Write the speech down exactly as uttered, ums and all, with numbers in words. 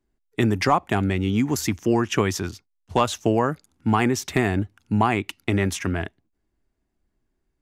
In the drop-down menu, you will see four choices: plus four, minus ten, mic, and instrument.